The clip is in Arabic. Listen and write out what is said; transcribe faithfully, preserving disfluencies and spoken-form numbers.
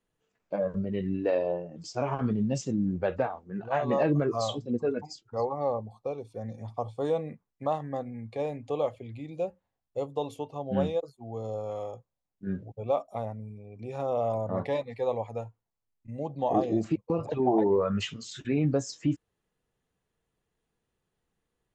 آه، من ال آه، بصراحه من الناس البدعه، من لا أح- من لا اجمل لا، الاصوات اللي تقدر أم تسمعها. جوها مختلف يعني حرفيا، مهما كان طلع في الجيل ده هيفضل صوتها امم. مميز و... امم. ولا يعني ليها اه. مكانة كده لوحدها، مود و- معين، وفي برضه مزاج معين. مش مصريين بس، في